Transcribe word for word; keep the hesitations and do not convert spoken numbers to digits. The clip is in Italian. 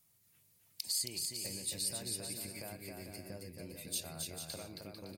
Sì, è necessario verificare l'identità del beneficiario tramite